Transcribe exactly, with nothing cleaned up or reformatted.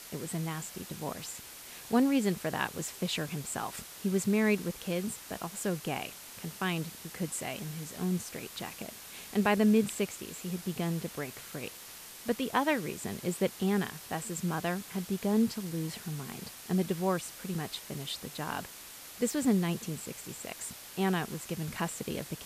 It was a nasty divorce. One reason for that was Fisher himself. He was married with kids, but also gay, confined, you could say, in his own straitjacket. And by the mid-sixties, he had begun to break free. But the other reason is that Anna, Bess's mother, had begun to lose her mind, and the divorce pretty much finished the job. This was in nineteen sixty-six. Anna was given custody of the